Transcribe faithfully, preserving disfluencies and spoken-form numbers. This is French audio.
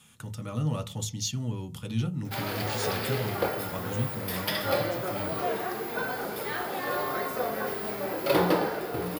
Quentin Merlin dans la transmission auprès des jeunes. Donc, euh, c'est un cœur qu'on aura besoin qu'on